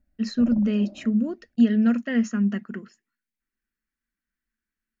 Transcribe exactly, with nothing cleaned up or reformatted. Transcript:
El sur de Chubut y el norte de Santa Cruz.